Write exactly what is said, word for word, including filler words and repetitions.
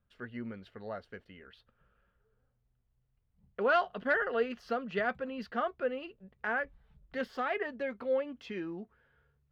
for humans for the last fifty years. Well, apparently some Japanese company decided they're going to